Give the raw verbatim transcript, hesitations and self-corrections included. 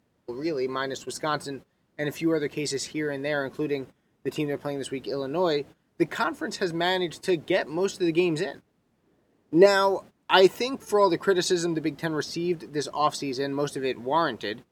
really, minus Wisconsin and a few other cases here and there, including the team they're playing this week, Illinois, the conference has managed to get most of the games in. Now, I think for all the criticism the Big Ten received this offseason, most of it warranted,